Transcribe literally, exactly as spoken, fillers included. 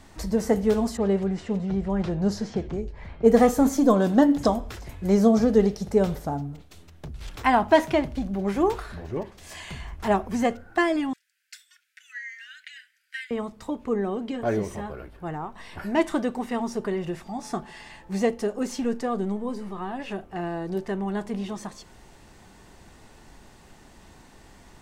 de cette violence sur l'évolution du vivant et de nos sociétés, et dresse ainsi dans le même temps les enjeux de l'équité homme-femme. Alors Pascal Pic, bonjour. Bonjour. Alors vous êtes paléontologue, paléanthropologue, paléanthropologue. C'est ça, voilà, maître de conférences au Collège de France. Vous êtes aussi l'auteur de nombreux ouvrages, euh, notamment l'intelligence artificielle.